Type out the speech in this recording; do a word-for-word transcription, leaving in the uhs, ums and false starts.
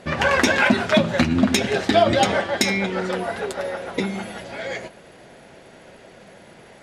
I just go there.